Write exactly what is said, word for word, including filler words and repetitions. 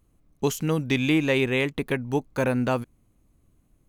ਉਸ ਨੂੰ ਦਿੱਲੀ ਲਈ ਰੇਲ ਟਿਕਟ ਬੁੱਕ ਕਰਨ ਦਾ